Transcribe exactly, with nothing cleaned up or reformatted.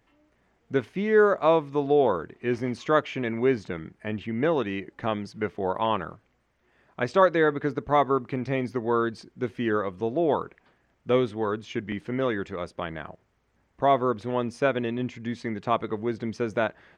The fear of the Lord is instruction in wisdom, and humility comes before honor. I start there because the proverb contains the words, the fear of the Lord. Those words should be familiar to us by now. Proverbs one seven, in introducing the topic of wisdom, says that